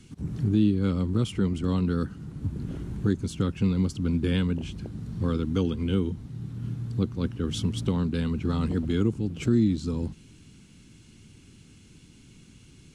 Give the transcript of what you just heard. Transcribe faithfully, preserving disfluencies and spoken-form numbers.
The uh, restrooms are under reconstruction. They must have been damaged, or they're building new. Looked like there was some storm damage around here. Beautiful trees though.